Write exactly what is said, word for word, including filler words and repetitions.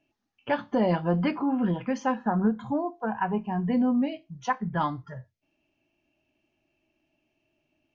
Carter va découvrir que sa femme le trompe avec un dénommé Jack Dante.